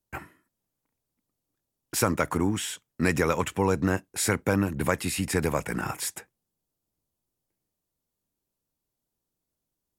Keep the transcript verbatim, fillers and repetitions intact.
Santa Cruz, neděle odpoledne, srpen dva tisíce devatenáct.